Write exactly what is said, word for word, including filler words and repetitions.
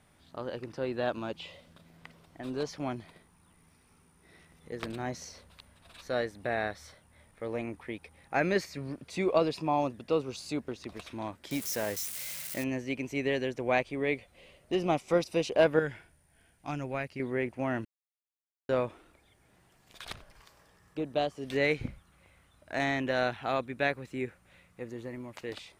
I can tell you that much. And this one is a nice sized bass for Langham Creek. I missed two other small ones, but those were super, super small, cute size. And as you can see there, there's the wacky rig. This is my first fish ever on a wacky rigged worm. So, good bass of the day. And uh, I'll be back with you if there's any more fish.